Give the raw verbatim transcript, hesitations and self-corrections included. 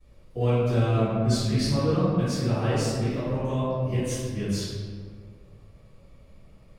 Und, ähm, bis zum nächsten Mal wieder, wenn's wieder heißt: „Megablogger, jetzt wird's.“